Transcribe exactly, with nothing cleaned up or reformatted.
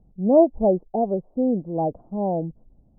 No place ever seemed like home,